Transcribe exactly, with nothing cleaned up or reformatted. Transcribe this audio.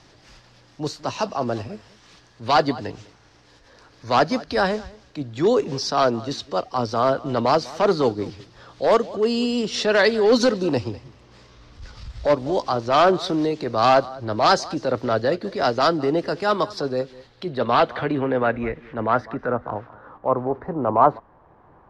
मुस्तहब अमल है, वाजिब नहीं। वाजिब क्या है कि जो इंसान जिस पर अज़ान नमाज फर्ज हो गई है और कोई शरई उज़्र भी नहीं है और वो अजान सुनने के बाद नमाज की तरफ ना जाए, क्योंकि अजान देने का क्या मकसद है कि जमात खड़ी होने वाली है, नमाज की तरफ आओ, और वो फिर नमाज